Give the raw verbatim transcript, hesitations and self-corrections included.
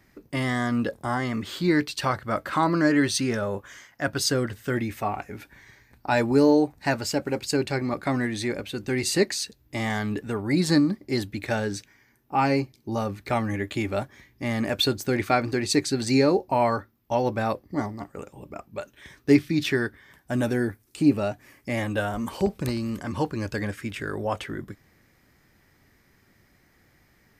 and I am here to talk about Kamen Rider Zi-O episode thirty-five. I will have a separate episode talking about Kamen Rider Zi-O episode thirty-six, and the reason is because I love Kamen Rider Kiva, and episodes thirty-five and thirty-six of Zi-O are all about, well, not really all about, but they feature another Kiva, and um, hoping, I'm hoping that they're going to feature Wataru.